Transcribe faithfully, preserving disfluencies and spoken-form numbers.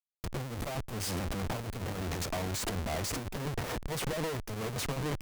The fact is that the Republican Party has always stood by Steve King. Most rhetoric, the latest rhetoric